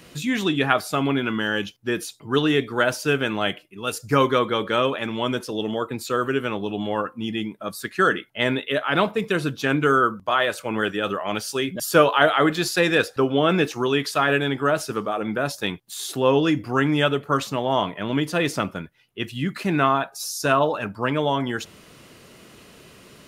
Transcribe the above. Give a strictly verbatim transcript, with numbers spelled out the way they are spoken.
Because usually you have someone in a marriage that's really aggressive and like, let's go, go, go, go. And one that's a little more conservative and a little more needing of security. And it, I don't think there's a gender bias one way or the other, honestly. So I, I would just say this, the one that's really excited and aggressive about investing, slowly bring the other person along. And let me tell you something, if you cannot sell and bring along your